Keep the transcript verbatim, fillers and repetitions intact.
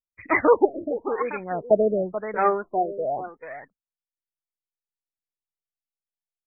eating it, but it is but it so, is so good. So good.